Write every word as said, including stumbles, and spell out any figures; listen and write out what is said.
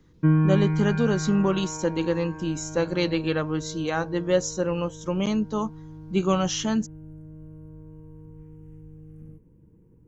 La letteratura simbolista e decadentista crede che la poesia debba essere uno strumento di conoscenza